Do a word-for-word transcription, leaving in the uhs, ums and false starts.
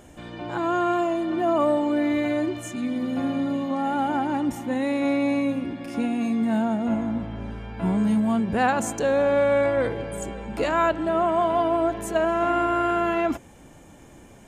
I know it's you I'm thinking of. Only one bastard's got no time.